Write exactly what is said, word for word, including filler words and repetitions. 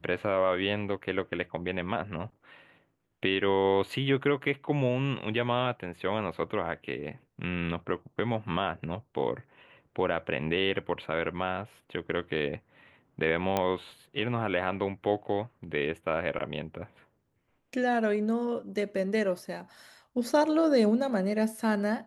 empresa va viendo qué es lo que les conviene más, ¿no? Pero sí, yo creo que es como un, un llamado de atención a nosotros a que mm, nos preocupemos más, ¿no? Por, por aprender, por saber más. Yo creo que debemos irnos alejando un poco de estas herramientas. Claro, y no depender, o sea, usarlo de una manera sana